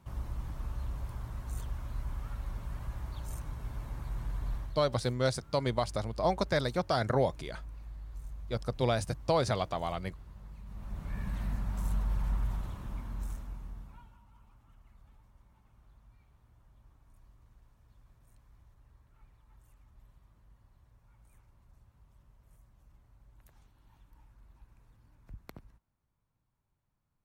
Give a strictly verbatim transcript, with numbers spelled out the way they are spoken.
Toivoisin myös, että Tomi vastaisi, mutta onko teillä jotain ruokia, jotka tulee sitten toisella tavalla? Niin...